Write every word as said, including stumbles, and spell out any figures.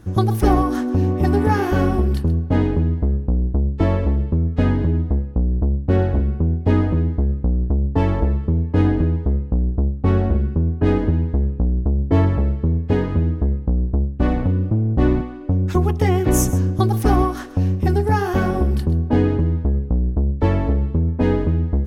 on the floor, in the round. Who would dance on the floor, in the round?